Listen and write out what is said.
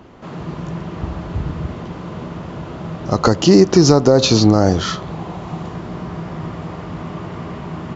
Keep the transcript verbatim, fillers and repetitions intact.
а какие ты задачи знаешь